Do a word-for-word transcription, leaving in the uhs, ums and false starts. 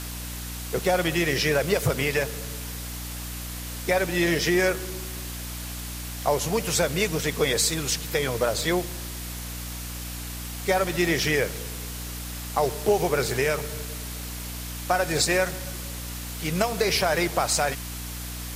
Eu quero me dirigir à minha família, quero me dirigir aos muitos amigos e conhecidos que tenho no Brasil, quero me dirigir ao povo brasileiro para dizer que não deixarei passar